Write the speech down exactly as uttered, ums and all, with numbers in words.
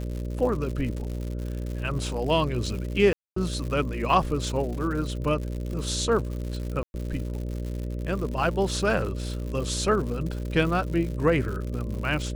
for the people. And so long as it is, then the office holder is but the servant of the people. And the Bible says the servant cannot be greater than the master.